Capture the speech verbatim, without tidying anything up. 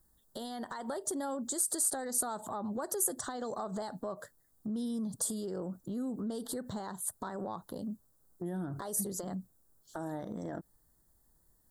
And I'd like to know, just to start us off, um, what does the title of that book mean to you? You Make Your Path by Walking. Yeah. Hi, Suzanne. I, uh,